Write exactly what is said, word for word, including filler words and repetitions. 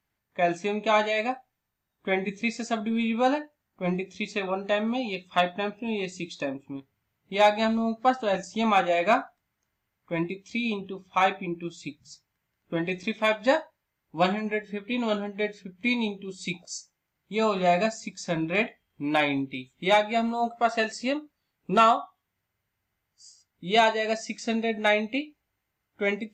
Calcium क्या आ जाएगा, तेईस से सब डिविजिबल है, तेईस से वन टाइम में, ये फाइव टाइम्स में, ये सिक्स टाइम्स में, ये आ गया हम लोगों के पास। तो एलसीएम आ जाएगा तेईस इंटू फाइव इंटू सिक्स, तेईस फाइव जा one hundred fifteen, one hundred fifteen into six, ये हो जाएगा सिक्स हंड्रेड नाइंटी। ये आ गया हम लोगों के पास एलसीएम। नाउ ये आ जाएगा सिक्स हंड्रेड नाइंटी, तेईस